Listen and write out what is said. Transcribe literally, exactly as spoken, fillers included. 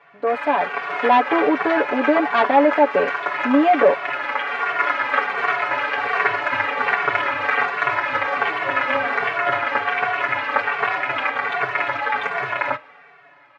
ᱫᱚᱥᱟᱨ ᱞᱟᱹᱴᱩ ᱩᱛᱟᱹᱨ ᱩᱰᱟᱹᱱ ᱟᱰᱟ ᱞᱮᱠᱟᱛᱮ ᱱᱤᱭᱟᱹ ᱫᱚ